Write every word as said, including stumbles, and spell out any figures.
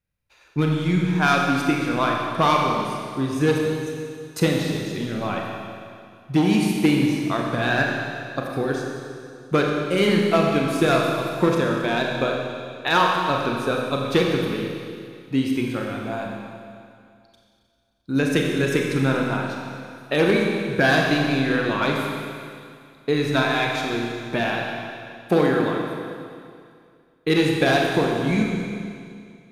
When you have these things in your life, problems, resistance, tensions in your life, these things are bad, of course, but in and of themselves, of course they are bad, but out of themselves, objectively, these things are not bad. Let's take, let's take it to another notch. Every bad thing in your life is not actually bad for your life. It is bad for you